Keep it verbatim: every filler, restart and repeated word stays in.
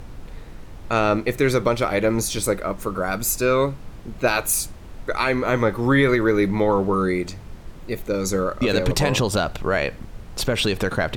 Um, if there's a bunch of items just like up for grabs still, that's I'm I'm like really really more worried if those are available. Yeah, the potential's up, right? Especially if they're crafting